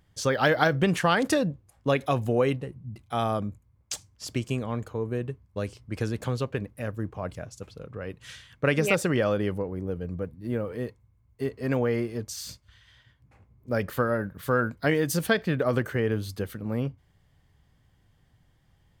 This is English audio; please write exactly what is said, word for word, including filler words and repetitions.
It's like I I've been trying to like avoid um speaking on COVID, like because it comes up in every podcast episode, right? But I guess yeah. that's the reality of what we live in. But you know, it, it in a way, it's like for for I mean, it's affected other creatives differently.